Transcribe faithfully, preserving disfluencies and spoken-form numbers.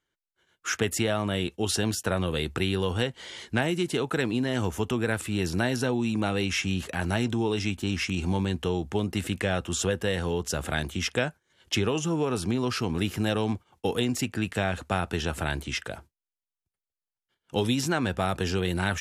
V špeciálnej osemstranovej prílohe nájdete okrem iného fotografie z najzaujímavejších a najdôležitejších momentov pontifikátu svätého otca Františka či rozhovor s Milošom Lichnerom o encyklikách pápeža Františka. O význame pápežovej návštevy